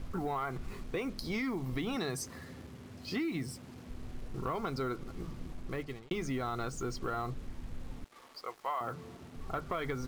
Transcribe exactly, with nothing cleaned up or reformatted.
One. Thank you, Venus. Jeez. Romans are making it easy on us this round. So far. That's probably because